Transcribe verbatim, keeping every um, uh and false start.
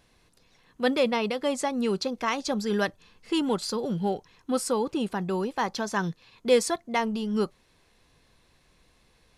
Vấn đề này đã gây ra nhiều tranh cãi trong dư luận khi một số ủng hộ, một số thì phản đối và cho rằng đề xuất đang đi ngược